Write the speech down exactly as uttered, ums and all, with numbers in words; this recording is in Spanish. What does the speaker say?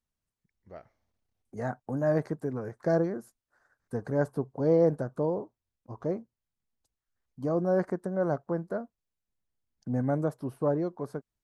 Va. Ya, una vez que te lo descargues, te creas tu cuenta, todo, ¿ok? Ya una vez que tengas la cuenta, me mandas tu usuario, cosa